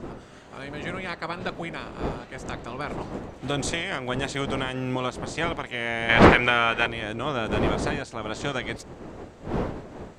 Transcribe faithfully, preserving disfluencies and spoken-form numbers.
Imagino ja acabant de cuinar aquest acte, Albert, no? Doncs sí, enguany ha sigut un any molt especial perquè estem d'aniversari, de celebració d'aquests